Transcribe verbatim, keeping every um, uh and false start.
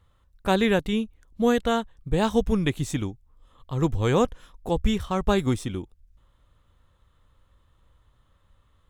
কালি ৰাতি মই এটা বেয়া সপোন দেখিছিলোঁ আৰু ভয়ত কঁপি সাৰ পাই গৈছিলোঁ